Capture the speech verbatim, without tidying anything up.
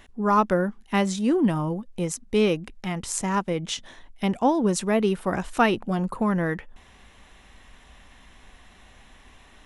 Robber, as you know, is big and savage, and always ready for a fight when cornered.